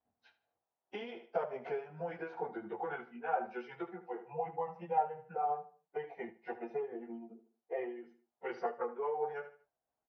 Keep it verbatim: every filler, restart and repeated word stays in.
Y también quedé muy descontento con el final. Yo siento que fue muy buen final en plan de que, yo qué sé, el- eh, pues sacando a Onias